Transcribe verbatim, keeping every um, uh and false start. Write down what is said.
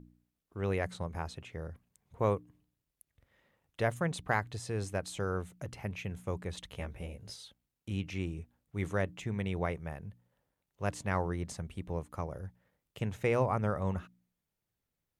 really excellent passage here. Quote, deference practices that serve attention-focused campaigns, for example, we've read too many white men, let's now read some people of color, can fail on their own